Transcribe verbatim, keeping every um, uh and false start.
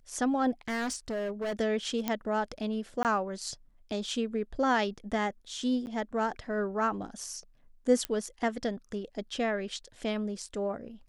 Someone asked her whether she had brought any flowers, and she replied that she had brought her ramas. This was evidently a cherished family story.